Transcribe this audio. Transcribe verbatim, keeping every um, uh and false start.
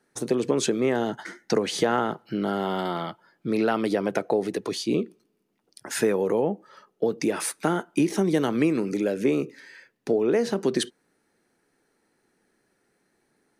τέλος πάντων σε μια τροχιά να μιλάμε για μετα-COVID εποχή, θεωρώ ότι αυτά ήρθαν για να μείνουν. Δηλαδή πολλές από τις